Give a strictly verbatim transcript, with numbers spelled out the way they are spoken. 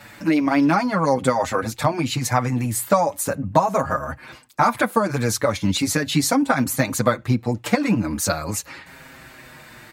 My nine-year-old daughter has told me she's having these thoughts that bother her. After further discussion, she said she sometimes thinks about people killing themselves.